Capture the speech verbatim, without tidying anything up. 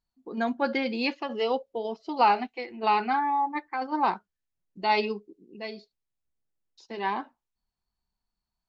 não poderia fazer o poço lá, naque, lá na, na casa lá. Daí, o- daí, será?